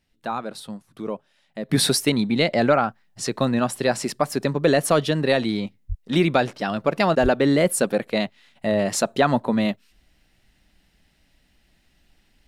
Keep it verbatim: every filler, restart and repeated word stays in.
verso un futuro eh, più sostenibile. E allora, secondo i nostri assi spazio, tempo, bellezza, oggi Andrea li, li ribaltiamo e partiamo dalla bellezza, perché eh, sappiamo come